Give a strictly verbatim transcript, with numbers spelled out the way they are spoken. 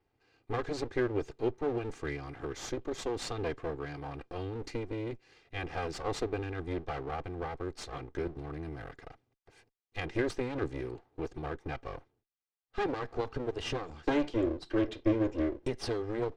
Mark has appeared with Oprah Winfrey on her Super Soul Sunday program on OWN T V and has also been interviewed by Robin Roberts on Good Morning America. And here's the interview with Mark Nepo. Hi, Mark. Welcome to the show. Thank you. It's great to be with you. It's a real